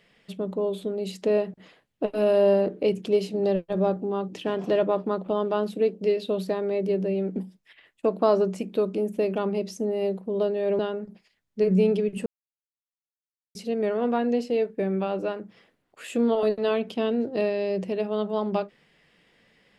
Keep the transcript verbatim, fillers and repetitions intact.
Çalışmak olsun işte eee, etkileşimlere bakmak, trendlere bakmak falan. Ben sürekli sosyal medyadayım. Çok fazla TikTok, Instagram hepsini kullanıyorum. Ben dediğin gibi çok geçiremiyorum ama ben de şey yapıyorum bazen kuşumla oynarken eee, telefona falan